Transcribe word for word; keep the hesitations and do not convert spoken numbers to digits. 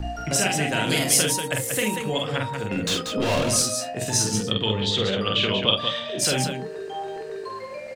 Exactly that. I mean, so I think what happened was, if this is a boring story, I'm not sure, but so.